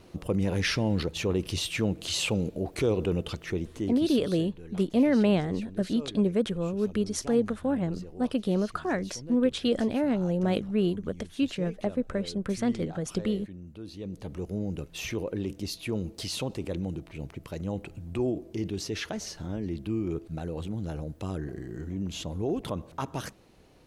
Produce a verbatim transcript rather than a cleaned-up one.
Premier échange sur les questions qui sont au cœur de notre actualité. Immediately, the inner man of each individual would be displayed before him, like a game of cards, in which he unerringly might read what the future of every person presented was to be. Une deuxième table ronde sur les questions qui sont également de plus en plus prégnantes d'eau et de sécheresse, hein, les deux malheureusement n'allant pas l'une sans l'autre. À partir